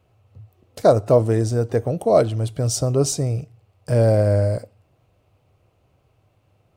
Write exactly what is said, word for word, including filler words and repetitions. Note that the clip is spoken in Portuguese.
Cara, talvez eu até concorde, mas pensando assim, é...